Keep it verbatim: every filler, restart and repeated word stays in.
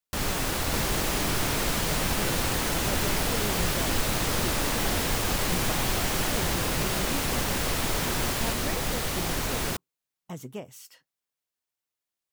As a guest.